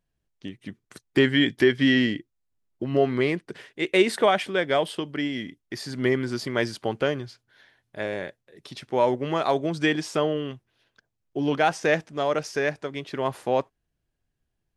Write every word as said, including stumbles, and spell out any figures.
Que, que teve, teve o momento. e- É isso que eu acho legal sobre esses memes assim mais espontâneos. É, que, tipo, alguma, alguns deles são o lugar certo, na hora certa, alguém tirou uma foto.